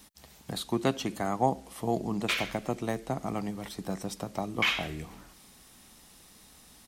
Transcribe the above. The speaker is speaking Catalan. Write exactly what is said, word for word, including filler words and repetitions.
Nascut a Chicago, fou un destacat atleta a la Universitat Estatal d'Ohio.